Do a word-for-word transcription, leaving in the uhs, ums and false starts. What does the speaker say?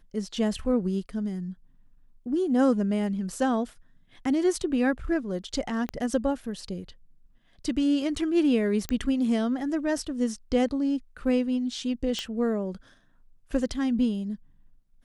is just where we come in. We know the man himself, and it is to be our privilege to act as a buffer state, to be intermediaries between him and the rest of this deadly, craving, sheepish world, for the time being,